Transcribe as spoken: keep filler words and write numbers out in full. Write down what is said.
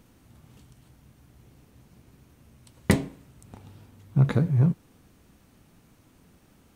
Okay, yeah.